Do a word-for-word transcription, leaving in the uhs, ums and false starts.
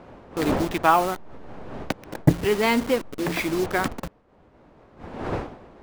Quello di punti Paola. Presente. Luci Luca.